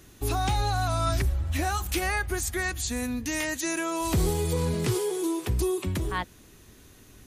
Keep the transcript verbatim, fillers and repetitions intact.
Healthcare prescription digital. 핫.